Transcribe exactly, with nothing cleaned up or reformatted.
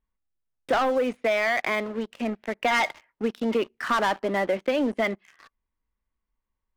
it's always there, and we can forget, we can get caught up in other things. And